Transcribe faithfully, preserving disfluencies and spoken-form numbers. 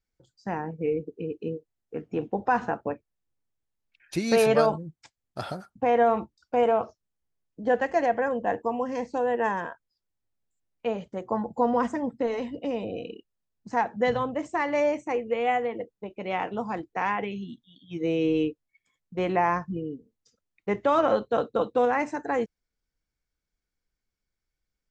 O sea, eh, eh, eh, el tiempo pasa, pues. Sí, se Pero, van. Ajá. pero, pero yo te quería preguntar cómo es eso de la, este, cómo, cómo hacen ustedes, eh, o sea, ¿de dónde sale esa idea de, de crear los altares y, y- y de, de las, mm, de todo, to- to- toda esa tradición?